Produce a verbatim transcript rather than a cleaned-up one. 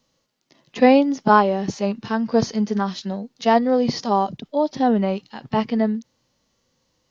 Trains via Saint Pancras International generally start or terminate at Beckenham.